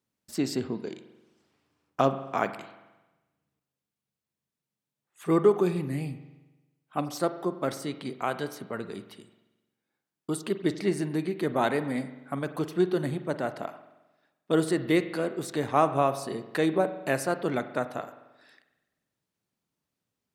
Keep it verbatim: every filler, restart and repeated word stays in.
सी से हो गई। अब आगे। फ्रोडो को ही नहीं, हम सबको पर्सी की आदत से पड़ गई थी। उसकी पिछली जिंदगी के बारे में हमें कुछ भी तो नहीं पता था, पर उसे देखकर उसके हाव भाव से कई बार ऐसा तो लगता था